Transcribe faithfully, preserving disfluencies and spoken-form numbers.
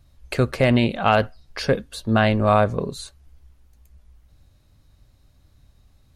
Kilkenny are Trip's main rivals.